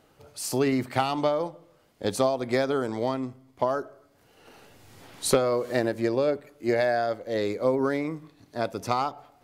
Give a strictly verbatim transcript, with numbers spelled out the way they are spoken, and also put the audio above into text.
sleeve combo. It's all together in one part. So, and if you look, you have a O-ring at the top